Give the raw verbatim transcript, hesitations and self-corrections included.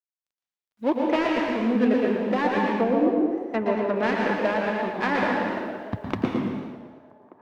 Wodka is vermoedelijk een staat in folie en wordt gemaakt op basis van aardappelen.